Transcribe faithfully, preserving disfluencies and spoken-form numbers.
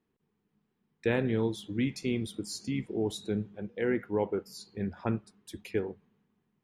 Daniels re-teams with Steve Austin and Eric Roberts in Hunt to Kill.